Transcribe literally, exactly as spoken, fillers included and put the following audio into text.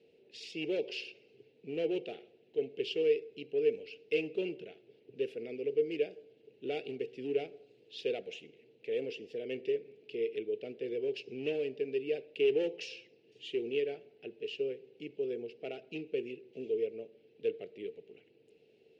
Si Vox no vota con P S O E y Podemos en contra de Fernando López Miras, la investidura será posible. Creemos sinceramente que el votante de Vox no entendería que Vox se uniera al P S O E y Podemos para impedir un gobierno del Partido Popular.